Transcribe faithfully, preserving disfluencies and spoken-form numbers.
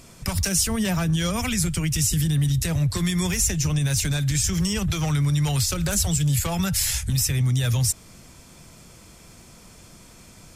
Portation hier à Niort, les autorités civiles et militaires ont commémoré cette journée nationale du souvenir devant le monument aux soldats sans uniforme. Une cérémonie avancée.